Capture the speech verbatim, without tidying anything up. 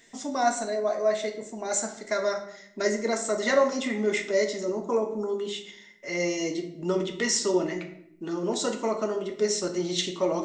Fumaça, né? Eu, eu achei que o Fumaça ficava mais engraçado. Geralmente os meus pets eu não coloco nomes é, de nome de pessoa, né? Não, não só de colocar nome de pessoa, tem gente que coloca